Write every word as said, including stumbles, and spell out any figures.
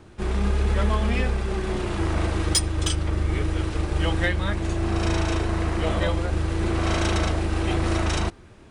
Come on in. You okay, Mike? You okay with it?